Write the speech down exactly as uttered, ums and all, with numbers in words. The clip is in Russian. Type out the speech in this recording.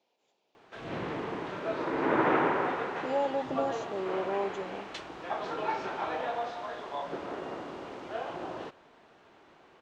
Я люблю свою родину.